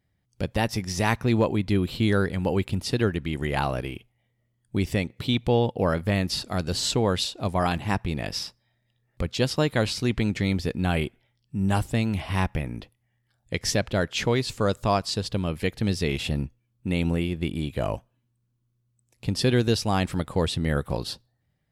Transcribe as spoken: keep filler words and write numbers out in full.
But that's exactly what we do here in what we consider to be reality. We think people or events are the source of our unhappiness. But just like our sleeping dreams at night, nothing happened except our choice for a thought system of victimization, namely the ego. Consider this line from A Course in Miracles.